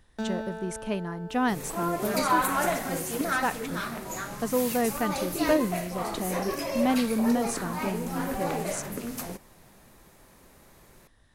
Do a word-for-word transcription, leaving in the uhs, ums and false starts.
of these canine giants, however, was not satisfactory, as although plenty of bone was obtained, many were most ungainly in appearance.